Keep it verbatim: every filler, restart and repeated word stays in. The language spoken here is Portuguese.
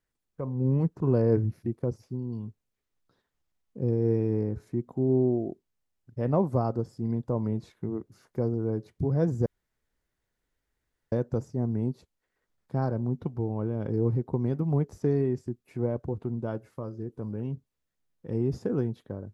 Fica muito leve, fica assim, é, fico renovado assim mentalmente, fico- fica é, tipo reseta assim a mente. Cara, é muito bom. Olha, eu recomendo muito se, se tiver a oportunidade de fazer também. É excelente, cara.